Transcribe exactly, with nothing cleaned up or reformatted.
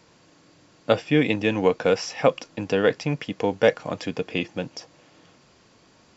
a few Indian workers helped in directing people back onto the pavement